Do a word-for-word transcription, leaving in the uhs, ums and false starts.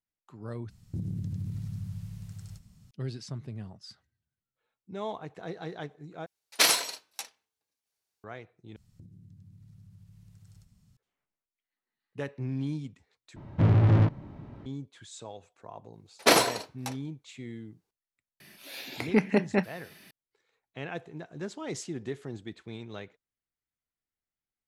growth, or is it something else? No, I, I, I, I, I right. You know, that need to need to solve problems, that need to make things better. And I th- that's why I see the difference between like